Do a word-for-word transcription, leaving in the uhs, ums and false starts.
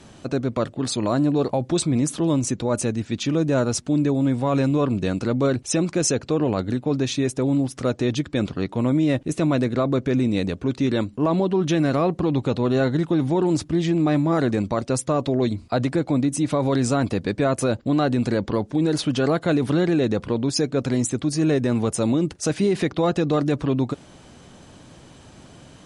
Pe parcursul anilor au pus ministrul în situația dificilă de a răspunde unui val enorm de întrebări, semn că sectorul agricol, deși este unul strategic pentru economie, este mai degrabă pe linie de plutire. La modul general, producătorii agricoli vor un sprijin mai mare din partea statului, adică condiții favorizante pe piață. Una dintre propuneri sugera ca livrările de produse către instituțiile de învățământ să fie efectuate doar de producători